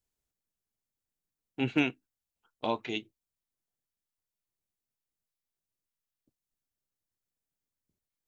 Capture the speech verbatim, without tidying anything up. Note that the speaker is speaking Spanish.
Ujú, ok.